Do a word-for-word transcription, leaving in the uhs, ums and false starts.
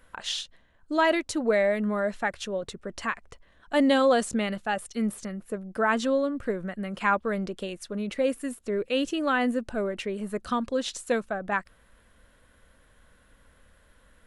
lighter to wear and more effectual to protect. A no less manifest instance of gradual improvement than Cowper indicates when he traces through eighty lines of poetry his accomplished sofa back